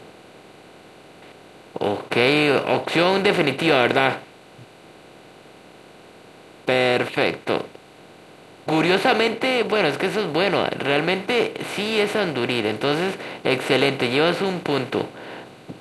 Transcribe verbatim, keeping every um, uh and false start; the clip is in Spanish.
Ok, opción definitiva, ¿verdad? Perfecto. Curiosamente, bueno, es que eso es bueno. Realmente sí es Andurir. Entonces, excelente. Llevas un punto.